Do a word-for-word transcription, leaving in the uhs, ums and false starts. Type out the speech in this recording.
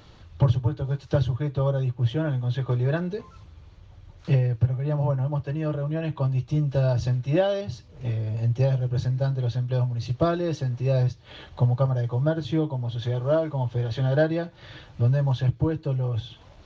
Por supuesto que esto está sujeto ahora a discusión en el Consejo Deliberante, eh, pero queríamos, bueno, hemos tenido reuniones con distintas entidades, eh, entidades representantes de los empleados municipales, entidades como Cámara de Comercio, como Sociedad Rural, como Federación Agraria, donde hemos expuesto los